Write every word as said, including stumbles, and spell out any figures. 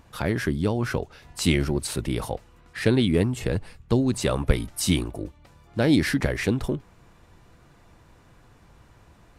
还是妖兽进入此地后，神力源泉都将被禁锢，难以施展神通。